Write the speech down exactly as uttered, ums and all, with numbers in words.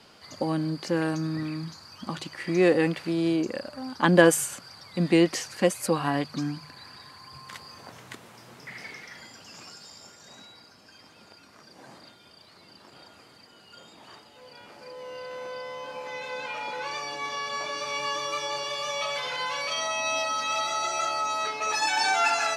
und ähm, auch die Kühe irgendwie anders im Bild festzuhalten.